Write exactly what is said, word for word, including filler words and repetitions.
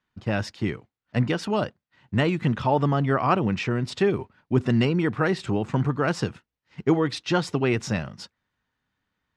Podcast Q. And guess what? Now you can call them on your auto insurance too with the Name Your Price tool from Progressive. It works just the way it sounds.